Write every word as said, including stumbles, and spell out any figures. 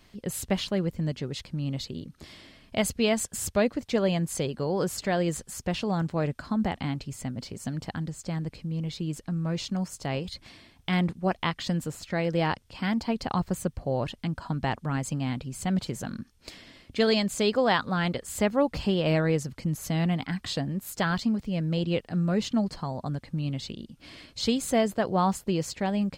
especially within the Jewish community. S B S spoke with Gillian Siegel, Australia's Special Envoy to combat anti-Semitism, to understand the community's emotional state and what actions Australia can take to offer support and combat rising anti-Semitism. Gillian Siegel outlined several key areas of concern and action, starting with the immediate emotional toll on the community. She says that whilst the Australian